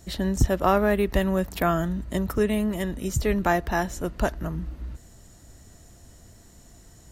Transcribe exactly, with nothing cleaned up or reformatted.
have already been withdrawn, including an eastern bypass of Putnam.